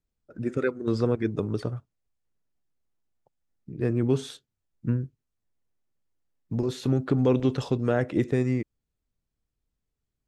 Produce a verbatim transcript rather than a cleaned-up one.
دي طريقة منظمة جدا بصراحة. يعني بص. مم. بص ممكن برضو تاخد معاك ايه تاني.